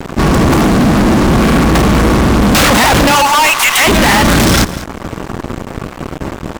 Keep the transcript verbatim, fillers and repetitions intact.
You have no right to take that!